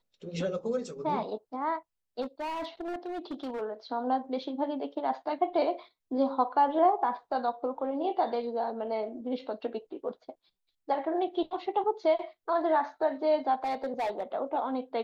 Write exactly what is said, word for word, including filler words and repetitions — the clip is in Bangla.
তুমি কি সেটা লক্ষ্য করেছো বন্ধু? হ্যাঁ, এটা এটা আসলে তুমি ঠিকই বলেছো। আমরা বেশিরভাগই দেখি রাস্তাঘাটে যে হকাররা রাস্তা দখল করে নিয়ে তাদের আহ, মানে জিনিসপত্র বিক্রি করছে। যার কারণে কি সমস্যাটা হচ্ছে, আমাদের রাস্তার যে যাতায়াতের জায়গাটা ওটা অনেকটাই